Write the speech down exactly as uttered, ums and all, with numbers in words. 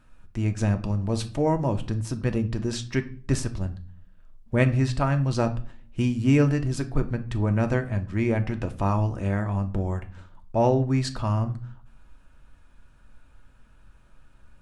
the example, and was foremost in submitting to this strict discipline. When his time was up, he yielded his equipment to another and re-entered the foul air on board, always calm,